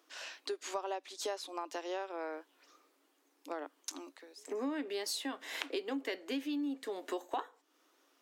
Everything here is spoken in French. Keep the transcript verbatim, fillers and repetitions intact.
de pouvoir l'appliquer à son intérieur. Euh, voilà. Donc, euh, c'est... Oui, bien sûr. Et donc, tu as défini ton pourquoi.